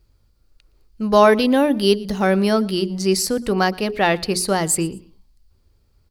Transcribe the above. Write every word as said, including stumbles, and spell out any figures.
বৰদিনৰ গীত ধৰ্মীয় গীত যীচু তোমাকে প্ৰাৰ্থিছো আজি